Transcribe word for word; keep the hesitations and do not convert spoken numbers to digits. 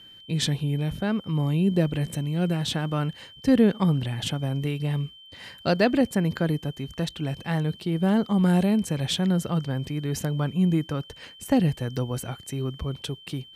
És a Hír ef em mai debreceni adásában Törő András a vendégem. A Debreceni Karitatív Testület elnökével a már rendszeresen az adventi időszakban indított Szeretett Doboz akciót bontsuk ki.